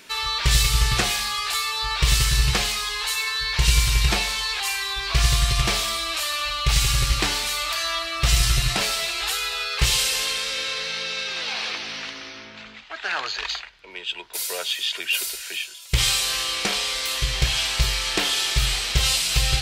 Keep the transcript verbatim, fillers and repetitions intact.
What the hell is this? It means little Brassie sleeps with the fishes.